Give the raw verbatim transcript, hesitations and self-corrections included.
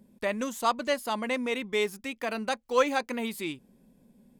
ਤੈਨੂੰ ਸਭ ਦੇ ਸਾਹਮਣੇ ਮੇਰੀ ਬੇਇੱਜ਼ਤੀ ਕਰਨ ਦਾ ਕੋਈ ਹੱਕ ਨਹੀਂ ਸੀ।